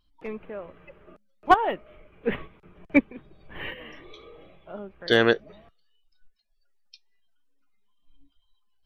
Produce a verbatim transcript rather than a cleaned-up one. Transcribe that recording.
Him killed. What? Oh, great. Damn it.